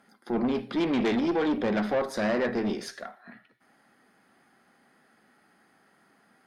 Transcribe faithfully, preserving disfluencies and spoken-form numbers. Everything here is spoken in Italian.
Fornì i primi velivoli per la forza aerea tedesca.